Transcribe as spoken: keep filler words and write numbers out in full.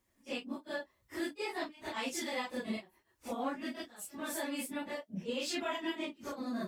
Check book കൃത്യസമയത്ത് അയച്ചു തരാത്തതിന് ഫോണിലെടുത്ത് customer സർവീസിനോട് ദേഷ്യപ്പെടാനാണ് എനിക്ക് തോന്നുന്നത്.